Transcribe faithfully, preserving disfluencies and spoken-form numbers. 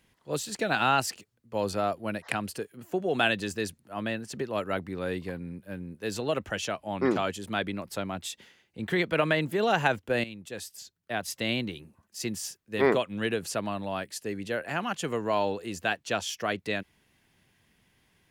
Well, I was just going to ask, Bozza, when it comes to football managers, there's, I mean, it's a bit like rugby league and, and there's a lot of pressure on mm. coaches, maybe not so much in cricket. But, I mean, Villa have been just outstanding since they've mm. gotten rid of someone like Stevie Gerrard. How much of a role is that just straight down?